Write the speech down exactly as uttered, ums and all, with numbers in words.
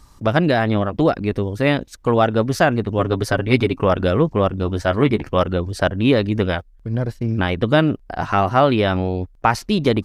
bahkan nggak hanya orang tua gitu, maksudnya keluarga besar gitu, keluarga besar dia jadi keluarga lu, keluarga besar lu jadi keluarga besar dia gitu kan. Benar sih. Nah itu kan hal-hal yang pasti jadi